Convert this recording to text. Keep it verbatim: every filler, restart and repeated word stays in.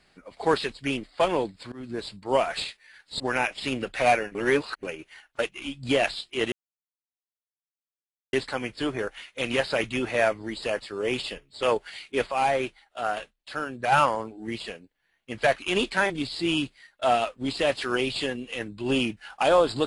Of course, it's being funneled through this brush, so we're not seeing the pattern really. But yes, it is coming through here, and yes, I do have resaturation. So if I uh, turn down resaturation, in fact, anytime you see uh, resaturation and bleed, I always look